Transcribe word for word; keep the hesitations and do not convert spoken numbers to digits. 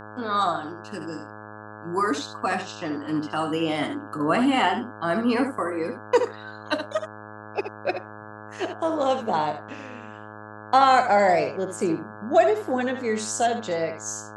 on to the worst question until the end. Go ahead. I'm here for you. I love that. Uh, all right, let's see. What if one of your subjects